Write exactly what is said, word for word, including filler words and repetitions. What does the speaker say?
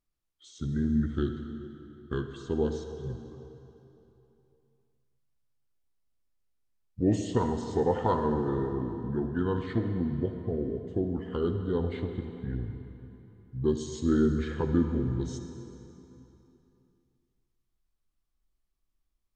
السنين اللي فاتت في السبع سنين. بص أنا الصراحة آه، لو جينا لشغل البطنة والأطفال والحاجات دي أنا شاطر فيهم، بس آه، مش حاببهم بس.